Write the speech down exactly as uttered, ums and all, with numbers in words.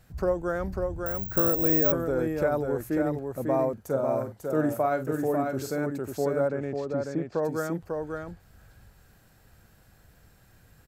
program program currently of currently the cattle, of the we're, feeding, cattle we're feeding about, about uh, thirty-five to forty percent are for that N H T C program. program.